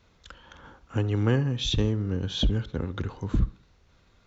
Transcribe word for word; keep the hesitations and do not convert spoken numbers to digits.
аниме семь смертных грехов